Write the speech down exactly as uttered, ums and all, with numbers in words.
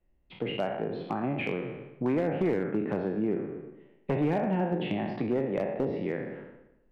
perspectives financially. We are here because of you. If you haven't had the chance to give yet this year,